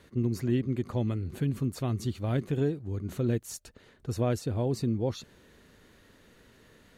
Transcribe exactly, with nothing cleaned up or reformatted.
ums Leben gekommen. fünfundzwanzig weitere wurden verletzt. Das Weiße Haus in Washington